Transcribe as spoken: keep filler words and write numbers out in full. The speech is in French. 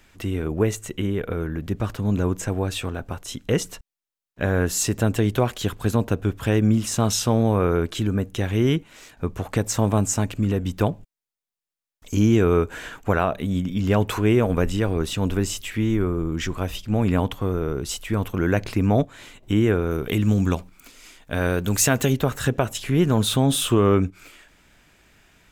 côté ouest et euh, le département de la Haute-Savoie sur la partie est. Euh, c'est un territoire qui représente à peu près mille cinq cents euh, kilomètres carrés euh, pour quatre cent vingt-cinq mille habitants. Et euh, voilà, il, il est entouré, on va dire, si on devait le situer euh, géographiquement, il est entre, euh, situé entre le lac Léman et, euh, et le Mont Blanc. Euh, donc c'est un territoire très particulier dans le sens où euh,